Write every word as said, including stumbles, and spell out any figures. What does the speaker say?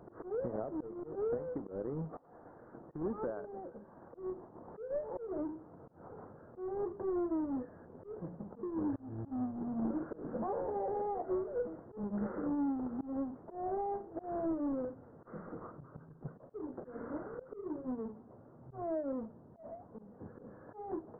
Yeah, I'll take it. Thank you, buddy. Who is that?